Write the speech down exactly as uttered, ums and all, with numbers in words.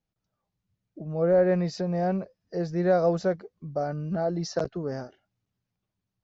Umorearen izenean ez dira gauzak banalizatu behar.